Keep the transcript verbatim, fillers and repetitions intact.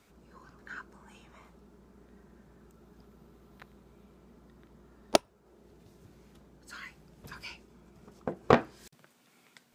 You will not believe it. Sorry. Okay.